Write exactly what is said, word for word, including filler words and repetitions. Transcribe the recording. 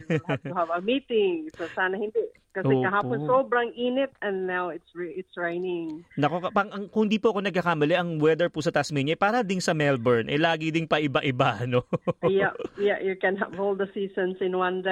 we'll have to have a meeting. So sana hindi. Kasi Opo. kahapon sobrang init and now it's re- it's raining. Nako, pang, ang, kung di po ako nagkakamali, ang weather po sa Tasmania, para ding sa Melbourne, eh lagi ding paiba-iba, no? yeah, yeah, you can have all the seasons in one day.